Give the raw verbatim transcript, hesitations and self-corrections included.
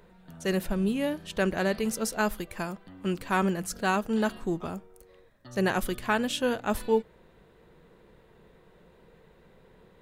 Seine Familie stammt allerdings aus Afrika und kamen als Sklaven nach Kuba. Seine afrikanische Afro-